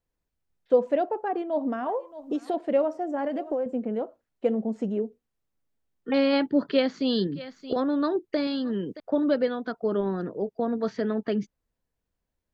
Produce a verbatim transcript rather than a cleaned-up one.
Sofreu para parir normal e sofreu a cesárea depois, entendeu? Porque não conseguiu. É, porque assim, quando não tem, quando o bebê não tá corona, ou quando você não tem